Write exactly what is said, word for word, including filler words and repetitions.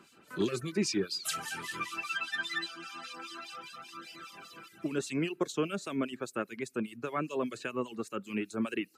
Les notícies. Unes cinc mil persones s'han manifestat aquesta nit davant de l'ambaixada dels Estats Units a Madrid.